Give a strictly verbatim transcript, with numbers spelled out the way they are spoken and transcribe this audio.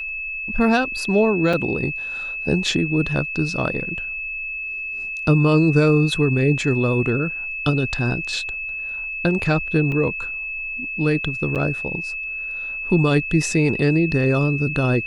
perhaps more readily than she would have desired. Among those were Major Loder, unattached, and Captain Rook, late of the Rifles, who might be seen any day on the dike